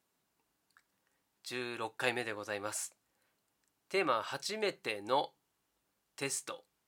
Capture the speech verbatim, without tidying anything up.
じゅうろっかいめでございます。テーマは初めてのテスト